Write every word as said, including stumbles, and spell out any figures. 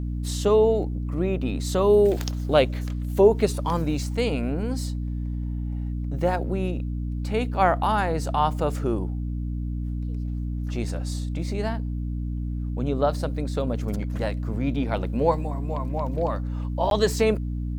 so greedy, so like focused on these things that we take our eyes off of who? Jesus. Do you see that? When you love something so much, when you that greedy heart, like more, more, more, more, more, all the same